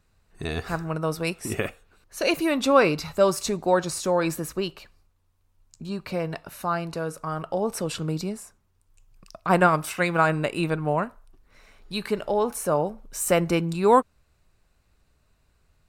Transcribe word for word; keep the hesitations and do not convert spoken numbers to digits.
Yeah. Having one of those weeks. Yeah. So if you enjoyed those two gorgeous stories this week, you can find us on all social medias. I know I'm streamlining it even more. You can also send in your